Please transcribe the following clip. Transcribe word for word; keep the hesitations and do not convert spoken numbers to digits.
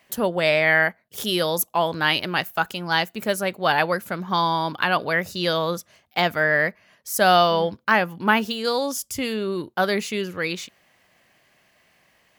to wear heels all night in my fucking life because, like, what? I work from home. I don't wear heels ever. So I have my heels to other shoes ratio.